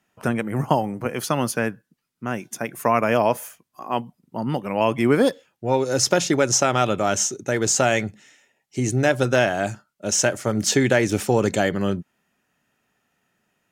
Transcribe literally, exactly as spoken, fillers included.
don't get me wrong, but if someone said, mate, take Friday off, I'm, I'm not going to argue with it. Well, especially when Sam Allardyce, they were saying he's never there except from two days before the game and on